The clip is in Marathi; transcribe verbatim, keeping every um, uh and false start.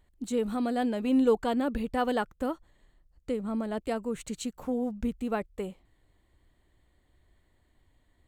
जेव्हा मला नवीन लोकांना भेटावं लागतं तेव्हा मला त्या गोष्टीची खूप भीती वाटते.